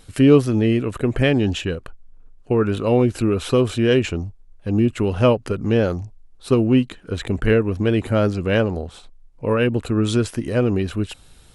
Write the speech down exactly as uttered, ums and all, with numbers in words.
feels the need of companionship, for it is only through association and mutual help that men, so weak as compared with many kinds of animals, are able to resist the enemies which